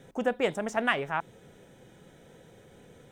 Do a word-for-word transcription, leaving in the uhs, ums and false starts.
คุณจะเปลี่ยนฉันไปชั้นไหนคะ